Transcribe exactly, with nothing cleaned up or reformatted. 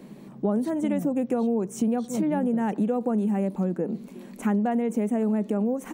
원산지를 속일 경우 징역 칠 년이나 일억 원 이하의 벌금, 잔반을 재사용할 경우